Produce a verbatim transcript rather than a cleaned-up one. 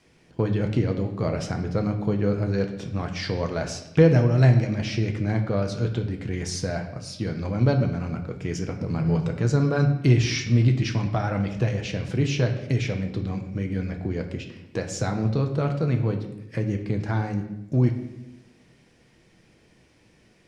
hogy a kiadók arra számítanak, hogy azért nagy sor lesz. Például a Lengemeséknek az ötödik része az jön novemberben, mert annak a kézirata már volt a kezemben, és még itt is van pár, amik teljesen frissek, és amint tudom, még jönnek újak is. Te számot tudod tartani, hogy egyébként hány új